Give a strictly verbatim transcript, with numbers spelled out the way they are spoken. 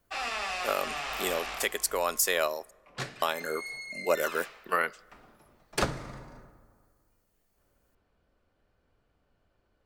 um, you know, tickets go on sale online or whatever. Right.